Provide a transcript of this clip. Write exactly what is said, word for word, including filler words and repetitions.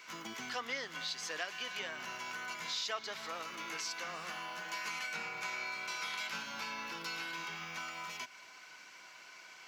Come in, she said, I'll give you shelter from the storm.